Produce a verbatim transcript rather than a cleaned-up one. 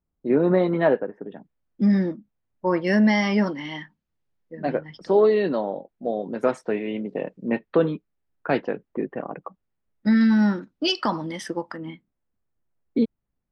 有名になれたりするじゃん。うん。こう有名よね。有なんか、名な人。そういうのをもう目指すという意味で、ネットに書いちゃうっていう手はあるかも。うん。いいかもね、すごくね。い